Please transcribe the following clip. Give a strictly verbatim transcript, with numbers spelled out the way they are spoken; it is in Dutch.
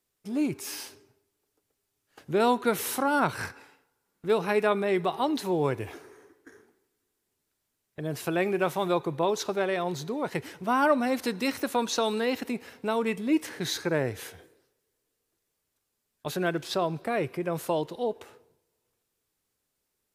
lied? Welke vraag wil hij daarmee beantwoorden? En in het verlengde daarvan, welke boodschap wil hij ons doorgeven? Waarom heeft de dichter van Psalm negentien nou dit lied geschreven? Als we naar de psalm kijken, dan valt op